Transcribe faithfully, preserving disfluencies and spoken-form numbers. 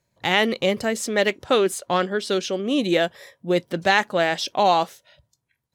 and anti-Semitic posts on her social media with the backlash off